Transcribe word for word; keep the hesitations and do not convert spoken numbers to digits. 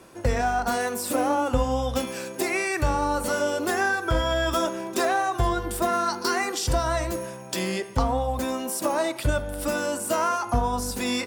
R eins verloren, die Nase ne Möhre, der Mund war ein Stein, die Augen zwei Knöpfe, sah aus wie